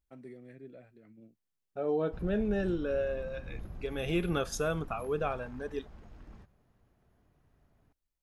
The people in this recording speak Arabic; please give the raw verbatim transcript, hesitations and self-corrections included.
عند جماهير الاهلي عموما. هو كمان ال- الجماهير نفسها متعودة على النادي